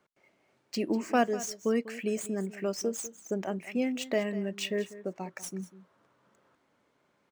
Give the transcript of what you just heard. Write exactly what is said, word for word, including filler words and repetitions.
Die Ufer des ruhig fließenden Flusses sind an vielen Stellen mit Schilf bewachsen.